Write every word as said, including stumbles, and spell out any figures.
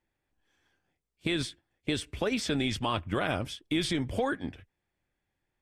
His, his place in these mock drafts is important.